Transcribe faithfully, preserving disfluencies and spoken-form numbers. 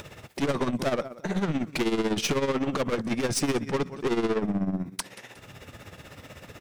te iba a contar que yo nunca practiqué así deporte. Eh,